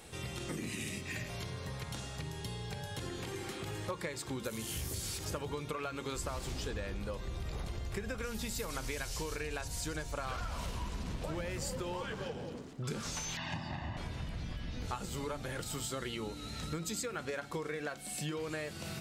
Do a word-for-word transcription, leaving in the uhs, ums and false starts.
Ok, scusami, stavo controllando cosa stava succedendo. Credo che non ci sia una vera correlazione fra questo Asura versus Ryu. Non ci sia una vera correlazione